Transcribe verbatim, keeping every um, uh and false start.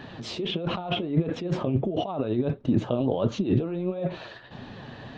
其实它是一个阶层固化的一个底层逻辑，就是因为